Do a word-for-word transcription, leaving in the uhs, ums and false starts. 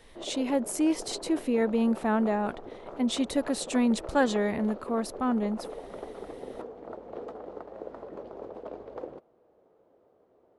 She had ceased to fear being found out, and she took a strange pleasure in the correspondence.